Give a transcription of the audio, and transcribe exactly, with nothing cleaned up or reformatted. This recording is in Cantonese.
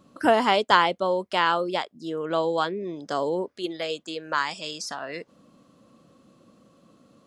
佢喺大埔滘日堯路搵唔到便利店買汽水